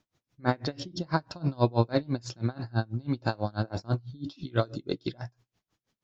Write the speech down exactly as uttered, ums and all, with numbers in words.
مدرکی که حتی ناباوری مثل من هم نمیتواند از آن هیچ ایرادی بگیرد.